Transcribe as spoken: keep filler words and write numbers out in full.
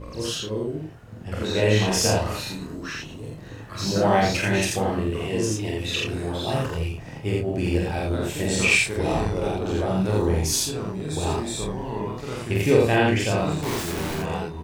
So and forgetting myself, the more I transform into his image, the more likely it will be that I will finish well, but I will run the race well. If you have found yourself